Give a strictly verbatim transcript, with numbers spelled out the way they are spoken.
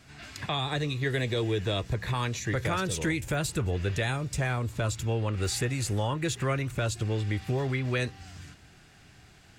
Uh, I think you're going to go with uh, Pecan Street Pecan Festival. Pecan Street Festival, the downtown festival, one of the city's longest-running festivals before we went